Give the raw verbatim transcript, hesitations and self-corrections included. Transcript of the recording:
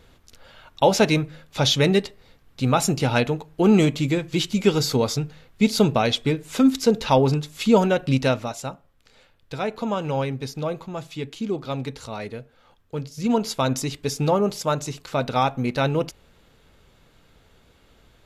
Außerdem verschwendet die Massentierhaltung unnötige, wichtige Ressourcen, wie zum Beispiel fünfzehntausendvierhundert Liter Wasser, drei Komma neun bis neun Komma vier Kilogramm Getreide und siebenundzwanzig bis neunundzwanzig Quadratmeter Nutzfläche.